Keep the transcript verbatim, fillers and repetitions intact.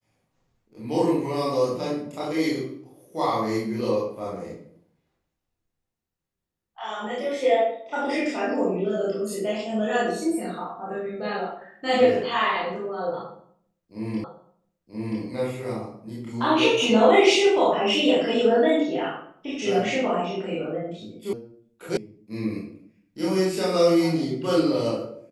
某种程度上的，它它可以划为娱乐范围。啊，那就是它不是传统娱乐的东西，但是它能让你心情好。好的，明白了，那这可对，太多了嗯嗯，那是啊，你比如啊！是说，只能问是否，还是也可以问问题啊？是只能是否，还是可以问问题？嗯，因为相当于你问了。